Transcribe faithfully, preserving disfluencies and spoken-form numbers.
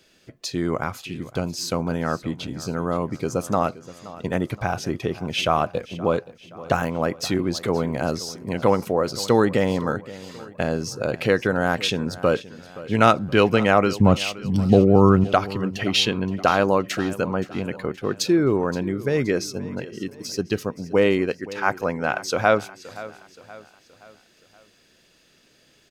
to after you've done so many R P Gs in a row, because that's not in any capacity taking a shot at what Dying Light two is going as, you know, going for as a story game or as uh, character interactions, but you're not building out as much lore and documentation and dialogue trees that might be in a KOTOR two or in a New Vegas, and it's a different way that you're tackling that. So have